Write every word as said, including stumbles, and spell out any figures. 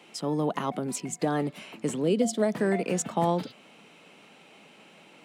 solo albums he's done. His latest record is called